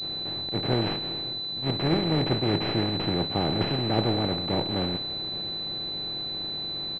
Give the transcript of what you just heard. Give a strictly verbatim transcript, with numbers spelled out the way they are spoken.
Because you do need to be attuned to your partner. This is another one of Gottman's